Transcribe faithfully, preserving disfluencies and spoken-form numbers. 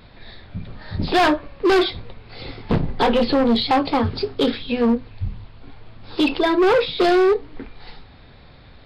So, motion. I just want to shout out if you see slow motion.